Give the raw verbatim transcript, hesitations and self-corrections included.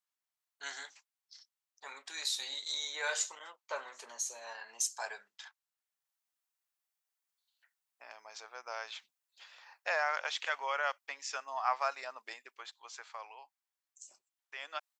Uhum. É muito isso. E, e eu acho que o mundo tá muito nessa, nesse parâmetro. É, mas é verdade. É, acho que agora, pensando, avaliando bem depois que você falou, tendo